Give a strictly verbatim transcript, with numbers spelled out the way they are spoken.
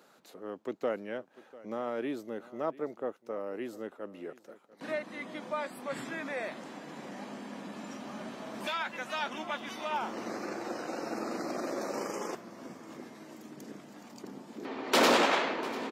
питання на різних напрямках та різних об'єктах. Третій екіпаж з машини! Так, казак, група пішла!